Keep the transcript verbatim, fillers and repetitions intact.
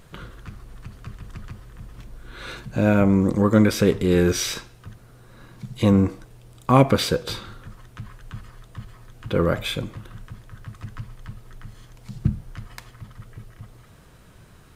um, we're going to say is in opposite direction.